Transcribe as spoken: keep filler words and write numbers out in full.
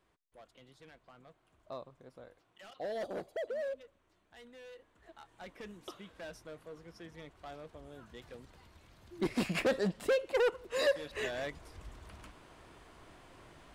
Watch, Angie, see when I climb up? Oh, okay, sorry. Yep. Oh! I knew it! I knew it! I, I couldn't speak fast enough. I was gonna say he's gonna climb up, I'm gonna dick him. You're gonna dick him? Just tagged.